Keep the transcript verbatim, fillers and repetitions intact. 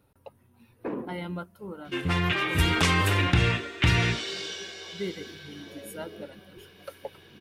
Aya matora ntayavugwamo rumwe kubera inenge zagaragajwe